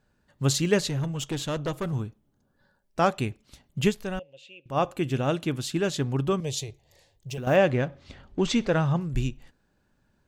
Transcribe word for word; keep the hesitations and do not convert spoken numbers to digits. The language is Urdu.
وسیلے سے ہم اس کے ساتھ دفن ہوئے، تاکہ جس طرح مسیح باپ کے جلال کے وسیلہ سے مردوں میں سے جلایا گیا، اسی طرح ہم بھی